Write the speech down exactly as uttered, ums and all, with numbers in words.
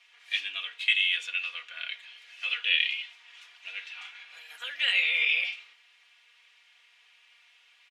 And another kitty is in another bag. Another day. Another time. Another day.